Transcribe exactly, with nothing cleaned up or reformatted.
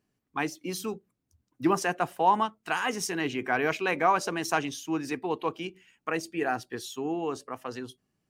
Mas isso, de uma certa forma, traz essa energia, cara. Eu acho legal essa mensagem sua, dizer, pô, eu tô aqui para inspirar as pessoas, para fazer os